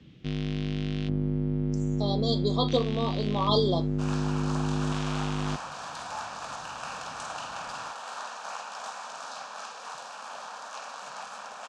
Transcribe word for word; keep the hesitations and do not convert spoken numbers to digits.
فهناك بيحطوا الماء المعلب.